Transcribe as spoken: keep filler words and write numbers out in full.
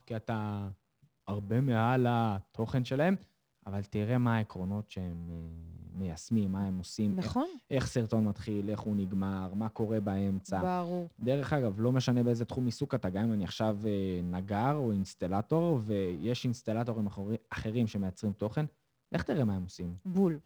כי אתה הרבה מעל התוכן שלהם, אבל תראה מה העקרונות שהם מיישמים, מה הם עושים. נכון. איך, איך סרטון מתחיל, איך הוא נגמר, מה קורה באמצע. ברור. דרך אגב, לא משנה באיזה תחום עיסוק אתה, גם אם אני עכשיו נגר או אינסטלטור, ויש אינסטלטורים אחרים שמייצרים תוכן, איך תראה מה הם עושים? בול.